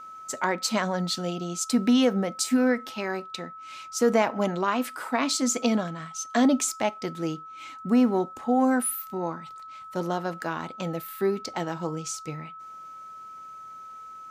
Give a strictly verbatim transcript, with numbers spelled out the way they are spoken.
It's our challenge, ladies, to be of mature character so that when life crashes in on us unexpectedly, we will pour forth the love of God and the fruit of the Holy Spirit.